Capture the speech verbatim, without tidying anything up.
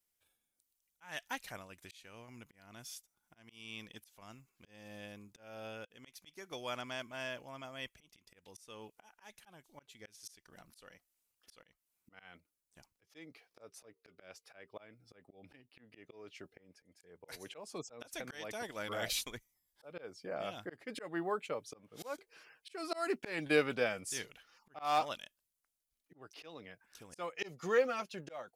I I kind of like the show. I'm gonna be honest. I mean, it's fun and uh, it makes me giggle when I'm at my while I'm at my painting table. So I, I kind of want you guys to stick around. Sorry, sorry. Man, Yeah. I think that's like the best tagline. It's like, we'll make you giggle at your painting table, which also sounds That's a kind of great like a tagline, threat. actually. That is, yeah. Yeah. Good, good job. We workshop something. Look, show's already paying dividends. Dude, we're Uh, killing it. We're killing it. Killing it. So if Grim After Dark